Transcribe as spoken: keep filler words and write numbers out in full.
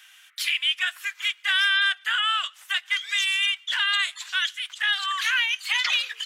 君が好きだと叫びたい明日を変えてみ